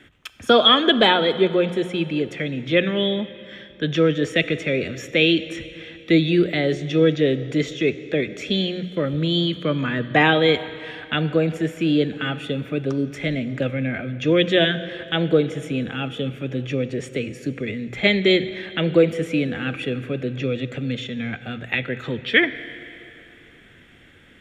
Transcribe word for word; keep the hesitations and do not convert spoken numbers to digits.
So on the ballot, you're going to see the Attorney General, the Georgia Secretary of State, the U S Georgia District thirteen. For me, for my ballot, I'm going to see an option for the Lieutenant Governor of Georgia. I'm going to see an option for the Georgia State Superintendent. I'm going to see an option for the Georgia Commissioner of Agriculture.